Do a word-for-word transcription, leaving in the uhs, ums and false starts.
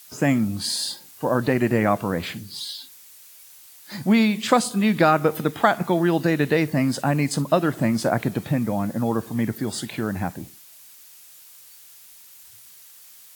things for our day-to-day operations. We trust in you, God, but for the practical, real day-to-day things, I need some other things that I could depend on in order for me to feel secure and happy.